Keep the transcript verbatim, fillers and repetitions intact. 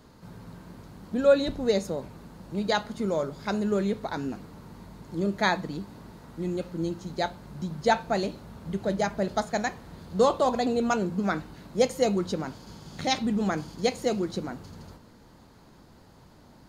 bi loolu yëpp weesoo ñu jàpp ci loolu xam ne loolu yëpp am na ñun cadre yi ñun ñëpp ñu ngi ci jàpp di jàppale di ko jàppale parce que nag doo toog rek ni man du man yegg seegul ci man xeex bi du man yegg seegul ci man